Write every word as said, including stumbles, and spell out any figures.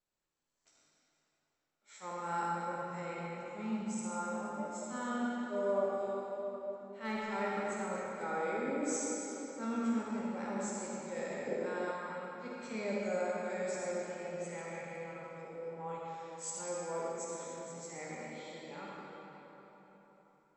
شما رو pay between. So this time for hey code, that's how it goes. So I'm trying to think what else did do. Um, did clear the goes over here in this area here. I've got all my snow white stuff in this area here.